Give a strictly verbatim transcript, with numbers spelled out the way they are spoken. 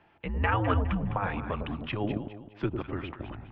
And now on to my bundle, Joe, said the first one.